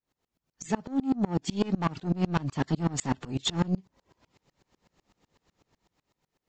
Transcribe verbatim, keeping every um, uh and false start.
زبان مادی مردم منطقه آذربایجان